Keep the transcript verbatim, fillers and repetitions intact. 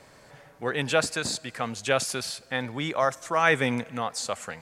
where injustice becomes justice, and we are thriving, not suffering.